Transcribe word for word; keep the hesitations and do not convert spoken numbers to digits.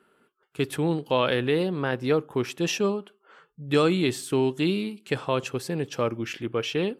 که تو اون قائله مدیار کشته شد. دایی سوقی که حاج حسین چارگوشلی باشه